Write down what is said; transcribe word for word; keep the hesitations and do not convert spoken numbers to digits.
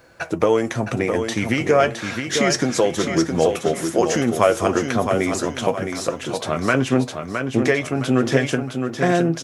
The Boeing Company and T V Guide, she's consulted with multiple Fortune five hundred companies on topics such as time management, engagement and retention, and